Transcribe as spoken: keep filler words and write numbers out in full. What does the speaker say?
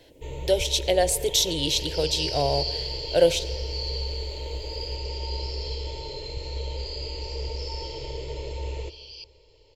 dość elastyczni, jeśli chodzi o rośliny.